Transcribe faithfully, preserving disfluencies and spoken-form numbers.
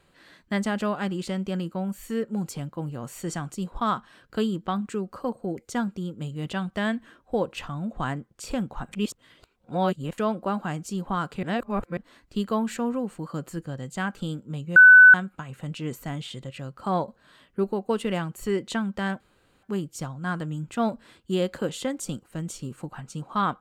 南加州爱迪生电力公司目前共有四项计划，可以帮助客户降低每月账单或偿还欠款。莫耶中关怀计划提供收入符合资格的家庭每月百分之三十的折扣。如果过去两次账单未缴纳的民众，也可申请分期付款计划。